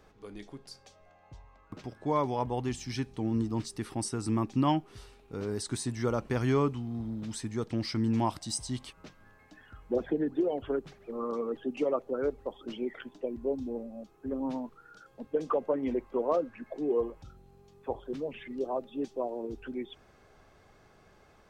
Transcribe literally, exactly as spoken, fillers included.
Bonne écoute. Pourquoi avoir abordé le sujet de ton identité française maintenant ? euh, Est-ce que c'est dû à la période ou, ou c'est dû à ton cheminement artistique ? Bah, c'est les deux en fait. Euh, c'est dû à la période parce que j'ai écrit cet album en, plein, en pleine campagne électorale. Du coup, euh, forcément, je suis irradié par euh, tous les...